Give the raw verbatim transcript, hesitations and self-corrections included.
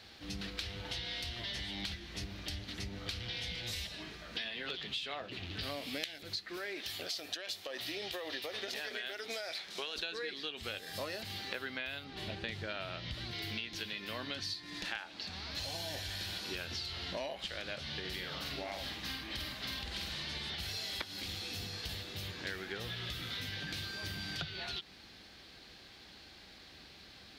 Man, you're looking sharp. Oh man, it looks great. Listen, dressed by Dean Brody, buddy. Doesn't yeah, get man. any better than that. Well, it does great. get a little better. Oh yeah? Every man, I think, uh, needs an enormous hat. Oh. Yes. Oh. Try that baby on. Wow. There we go.